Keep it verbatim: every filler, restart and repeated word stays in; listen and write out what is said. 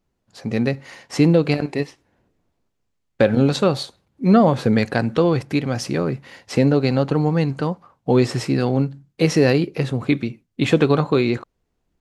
¿Se entiende? Siendo que antes, pero no lo sos. No, se me cantó vestirme así hoy, siendo que en otro momento hubiese sido un, ese de ahí es un hippie. Y yo te conozco y es